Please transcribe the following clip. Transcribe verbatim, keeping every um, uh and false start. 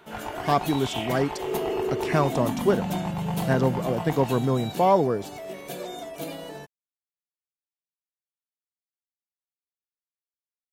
populist right account on Twitter. It has over, I think, over a million followers.